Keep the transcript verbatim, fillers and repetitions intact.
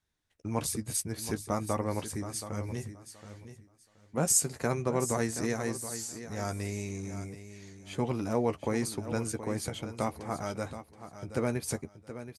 المرسيدس نفسي يبقى عندي عربية مرسيدس، فاهمني؟ بس الكلام ده برضو عايز ايه، عايز يعني شغل الاول كويس وبلانز كويس عشان تعرف تحقق ده. انت بقى نفسك